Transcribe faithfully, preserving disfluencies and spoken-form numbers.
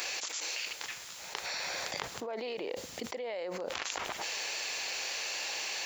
Валерия Петряева.